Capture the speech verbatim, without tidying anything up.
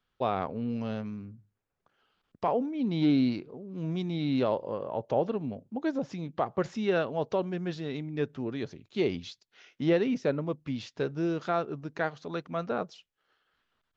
lá um, hum, pá, um mini, um mini au- autódromo, uma coisa assim, pá, parecia um autódromo mas em miniatura. E eu assim, o que é isto? E era isso, era numa pista de, ra- de carros telecomandados.